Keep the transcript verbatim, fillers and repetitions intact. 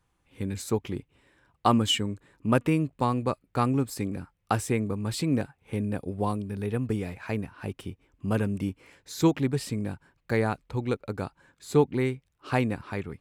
ꯍꯦꯟꯅ ꯁꯣꯛꯂꯤ ꯑꯃꯁꯨꯡ ꯃꯇꯦꯡ ꯄꯥꯡꯕ ꯀꯥꯡꯂꯨꯞꯁꯤꯡꯅ ꯑꯁꯦꯡꯕ ꯃꯁꯤꯡꯅ ꯍꯦꯟꯅ ꯋꯥꯡꯅ ꯂꯩꯔꯝꯕ ꯌꯥꯏ ꯍꯥꯏꯅ ꯍꯥꯏꯈꯤ꯫ ꯃꯔꯝꯗꯤ ꯁꯣꯛꯂꯤꯕꯁꯤꯡꯅ ꯀꯌꯥ ꯊꯣꯛꯂꯛꯑꯒ ꯁꯣꯛꯂꯦ ꯍꯥꯏꯅ ꯍꯥꯏꯔꯣꯏ꯫